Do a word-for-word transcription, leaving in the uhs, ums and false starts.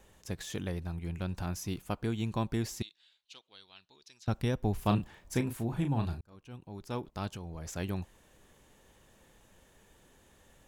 直雪梨能源論壇時發表演講表示，作為環保政策嘅一部分，政府希望能夠將澳洲打造為使用